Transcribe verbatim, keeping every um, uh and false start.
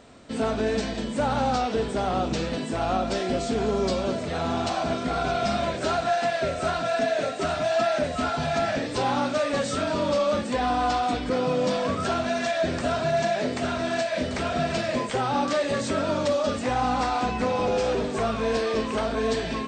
Tzave, tzave, tzave, tzave, Yeshua Tzedakah. Tzave, tzave, tzave, tzave, tzave, Yeshua Tzedakah. Tzave, tzave, tzave, tzave, tzave, Yeshua Tzedakah. Tzave, tzave.